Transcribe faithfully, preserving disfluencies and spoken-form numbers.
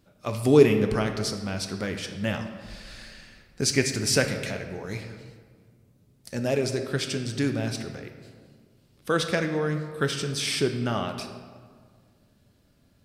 avoiding the practice of masturbation. Now, this gets to the second category, and that is that Christians do masturbate. First category, Christians should not